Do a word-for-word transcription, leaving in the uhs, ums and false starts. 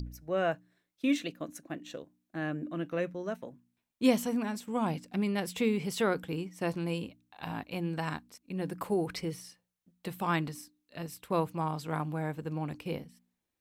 were hugely consequential um, on a global level. Yes, I think that's right. I mean, that's true historically, certainly, uh, in that, you know, the court is defined as, as twelve miles around wherever the monarch is.